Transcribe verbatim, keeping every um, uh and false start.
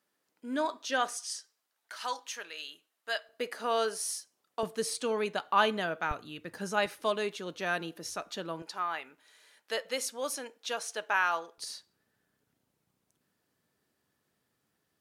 not just culturally, but because of the story that I know about you, because I've followed your journey for such a long time, that this wasn't just about